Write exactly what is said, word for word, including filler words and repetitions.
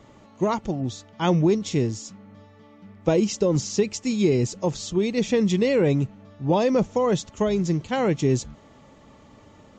grapples and winches. Based on sixty years of Swedish engineering, Weimer Forest cranes and carriages